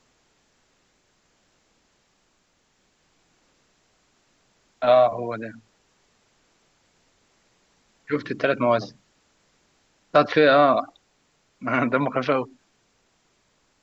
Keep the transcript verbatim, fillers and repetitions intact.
اه هو ده. شفت الثلاث مواسم. طلعت فيه اه. دمه خفيف أوي.